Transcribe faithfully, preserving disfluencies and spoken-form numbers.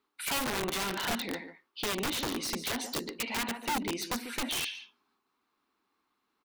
Following John Hunter, he initially suggested it had affinities with fish.